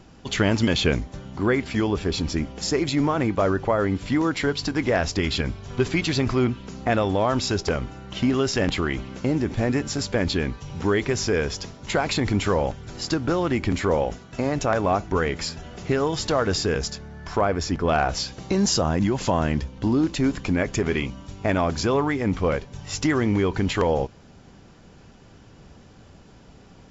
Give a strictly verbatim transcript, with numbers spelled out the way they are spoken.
Transmission. Great fuel efficiency saves you money by requiring fewer trips to the gas station. The features include an alarm system, keyless entry, independent suspension, brake assist, traction control, stability control, anti-lock brakes, hill start assist, privacy glass. Inside you'll find Bluetooth connectivity, an auxiliary input, steering wheel control,